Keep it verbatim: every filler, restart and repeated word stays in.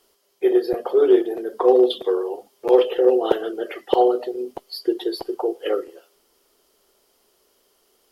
It is included in the Goldsboro, North Carolina Metropolitan Statistical Area.